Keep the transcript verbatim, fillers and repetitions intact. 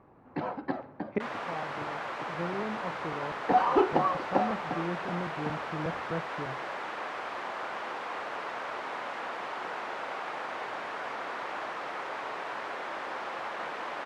His father, William Okerov, was the son of Jewish immigrants who left Russia.